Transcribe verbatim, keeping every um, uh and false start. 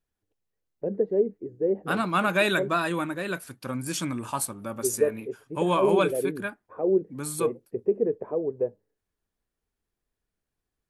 فانت شايف ازاي احنا انا ما انا جاي لك الفيفا. بقى، ايوه انا جاي لك في الترانزيشن اللي حصل ده، بس بالظبط، يعني في هو هو تحول غريب، الفكره. تحول. يعني بالظبط. تفتكر التحول ده